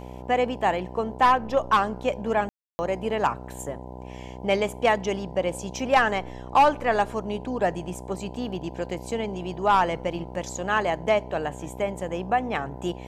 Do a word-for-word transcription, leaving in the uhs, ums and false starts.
per evitare il contagio anche durante le ore di relax. Nelle spiagge libere siciliane, oltre alla fornitura di dispositivi di protezione individuale per il personale addetto all'assistenza dei bagnanti,